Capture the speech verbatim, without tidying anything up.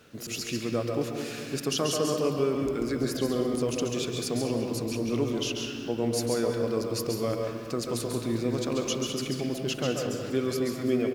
z wszystkich wydatków. Jest to szansa na to, aby z jednej strony zaoszczędzić jako samorząd, bo samorządy również mogą swoje odpady azbestowe w ten sposób utylizować, ale przede wszystkim pomóc mieszkańcom. Wielu z nich wymienia